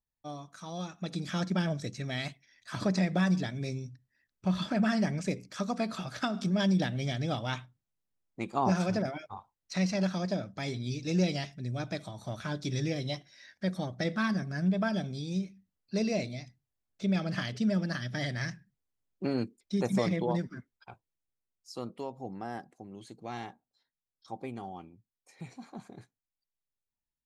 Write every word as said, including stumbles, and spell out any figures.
เออเขาอะมากินข้าวที่บ้านผมเสร็จใช่ไหมเขาก็จะไปบ้านอีกหลังหนึ่งพอเขาไปบ้านอีกหลังเสร็จเขาก็ไปขอข้าวกินบ้านอีกหลังหนึ่งอ่ะนึกออกปะนึกอแล้วอกครับเขาก็จะแบบว่านึกออกใช่ใช่แล้วเขาก็จะแบบไปอย่างนี้เรื่อยๆไงหมายถึงว่าไปขอขอข้าวกินเรื่อยๆอย่างเงี้ยไปขอไปบ้านหลังนั้นไปบ้านหลังนี้เรื่อยๆอย่างเงี้ยที่แมวมันหายที่แมวมันหายไปอะนะอืมแต่ที่ที่แม่ให้ส่วนตัวพูดให้ฟังครับส่วนตัวผมอะผมรู้สึกว่าเขาไปนอน